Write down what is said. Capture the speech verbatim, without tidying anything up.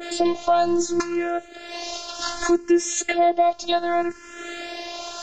some friends, we uh, put this kind of back together.